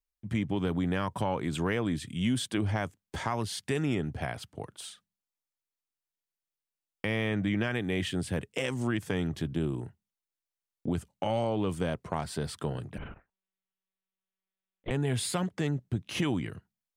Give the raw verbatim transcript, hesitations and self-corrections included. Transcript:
people that we now call Israelis used to have Palestinian passports. And the United Nations had everything to do with all of that process going down. And there's something peculiar